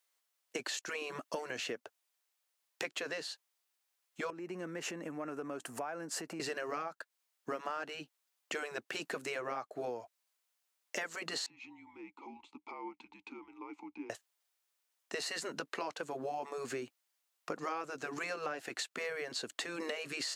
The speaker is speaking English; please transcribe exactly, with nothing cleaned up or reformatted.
Extreme ownership. Picture this. You're leading a mission in one of the most violent cities in Iraq, Ramadi, during the peak of the Iraq War. Every decision you make holds the power to determine life or death. This isn't the plot of a war movie, but rather the real-life experience of two Navy